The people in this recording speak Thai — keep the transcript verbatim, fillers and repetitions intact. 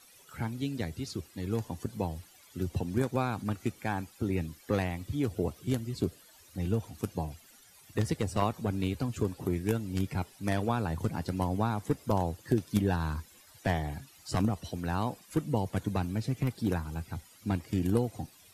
ครั้งยิ่งใหญ่ที่สุดในโลกของฟุตบอลหรือผมเรียกว่ามันคือการเปลี่ยนแปลงที่โหดเหี้ยมที่สุดในโลกของฟุตบอลเดอะ Secret Sauce วันนี้ต้องชวนคุยเรื่องนี้ครับแม้ว่าหลายคนอาจจะมองว่าฟุตบอลคือกีฬาแต่สำหรับผมแล้วฟุตบอลปัจจุบันไม่ใช่แค่กีฬาแล้วครับมันคือโลกของ